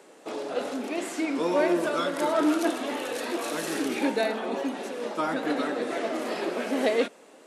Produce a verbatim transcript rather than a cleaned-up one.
Ist ein bisschen oh, größer danke. geworden. Danke. Für deinen Hund. Danke, danke. Okay.